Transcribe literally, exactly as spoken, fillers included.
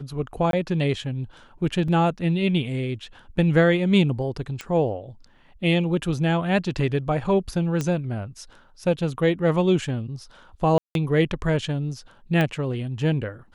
would quiet a nation which had not in any age been very amenable to control, and which was now agitated by hopes and resentments, such as great revolutions, following great oppressions, naturally engender.